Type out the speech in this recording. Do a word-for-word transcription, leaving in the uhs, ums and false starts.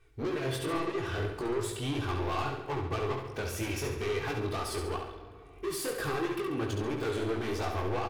وہ ریستوراں میں ہر کورس کی ہموار اور بروقت ترسیل سے بے حد متاثر ہوا۔ اس سے کھانے کے مجموعی تجربے میں اضافہ ہوا